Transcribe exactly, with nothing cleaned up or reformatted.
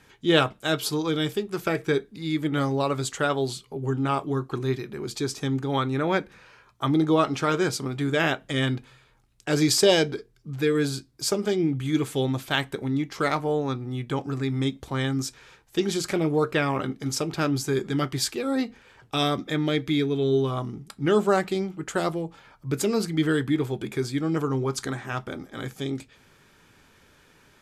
Yeah, absolutely. And I think the fact that even a lot of his travels were not work-related. It was just him going, you know what? I'm going to go out and try this. I'm going to do that. And as he said, there is something beautiful in the fact that when you travel and you don't really make plans, things just kind of work out. And, and sometimes they, they might be scary. Um, it might be a little um, nerve-wracking with travel. But sometimes it can be very beautiful because you don't never know what's going to happen. And I think